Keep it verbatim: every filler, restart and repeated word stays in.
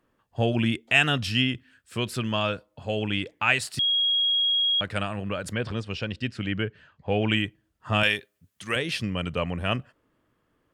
Holy Energy, vierzehn Mal Holy Ice Tea. Keine Ahnung, warum da eins mehr drin ist, wahrscheinlich dir zuliebe. Holy Hydration, meine Damen und Herren.